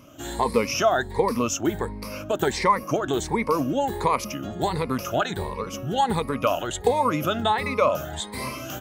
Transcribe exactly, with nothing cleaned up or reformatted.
of the Shark Cordless Sweeper. But the Shark Cordless Sweeper won't cost you one hundred twenty dollars, one hundred dollars, or even ninety dollars.